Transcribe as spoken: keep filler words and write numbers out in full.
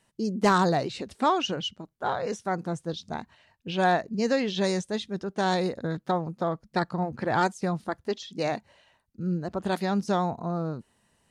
i dalej się tworzysz, bo to jest fantastyczne, że nie dość, że jesteśmy tutaj tą, tą taką kreacją faktycznie potrafiącą